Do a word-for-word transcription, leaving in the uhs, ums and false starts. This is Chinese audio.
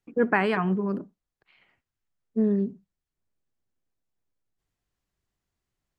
是白羊座的。嗯，